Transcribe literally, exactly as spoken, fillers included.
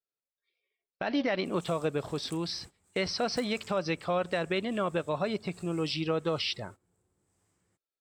ولی در این اتاق به خصوص احساس یک تازه کار در بین نابغه‌های تکنولوژی را داشتم.